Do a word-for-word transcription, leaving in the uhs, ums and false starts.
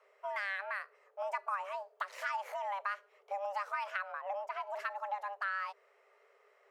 น้ำอ่ะมึงจะปล่อยให้ตะไคร่ขึ้นเลยปะถึงมึงจะค่อยทำอ่ะหรือมึงจะให้กูทำคนเดียวจนตาย